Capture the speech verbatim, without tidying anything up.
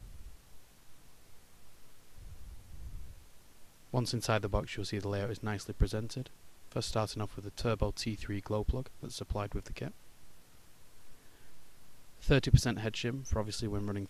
Once inside the box, you'll see the layout is nicely presented. First starting off with the Turbo T three glow plug that's supplied with the kit. thirty percent head shim for obviously when running